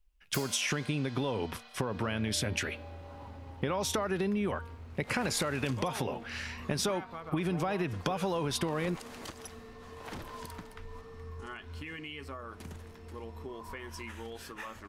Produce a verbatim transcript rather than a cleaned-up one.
towards shrinking the globe for a brand new century. It all started in New York. It kind of started in Buffalo. And so we've invited Buffalo historian. All right, Q and E is our little cool fancy rolls to the left.